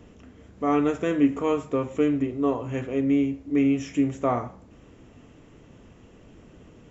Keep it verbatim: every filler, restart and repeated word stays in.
but understand because the film did not have any mainstream star